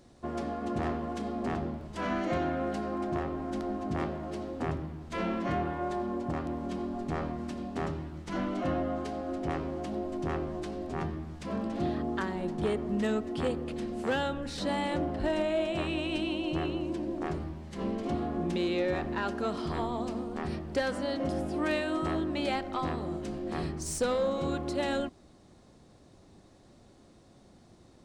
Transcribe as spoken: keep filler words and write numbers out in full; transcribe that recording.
I get no kick from champagne. Mere alcohol doesn't thrill me at all. So tell me